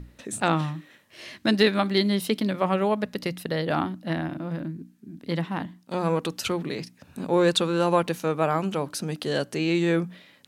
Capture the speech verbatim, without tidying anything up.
Ja. Men du, man blir nyfiken nu. Vad har Robert betytt för dig då eh, i det här? Ja, han har varit otrolig. Och jag tror vi har varit det för varandra också mycket i att det är ju